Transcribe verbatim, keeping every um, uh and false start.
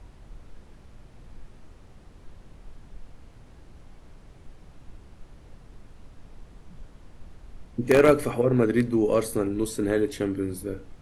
انت ايه رايك في حوار مدريد وارسنال نص نهائي الشامبيونز ده؟